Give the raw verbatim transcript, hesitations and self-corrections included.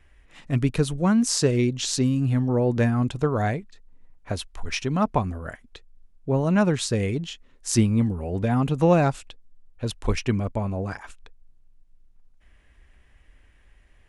And because one sage, seeing him roll down to the right, has pushed him up on the right, while another sage, seeing him roll down to the left, has pushed him up on the left.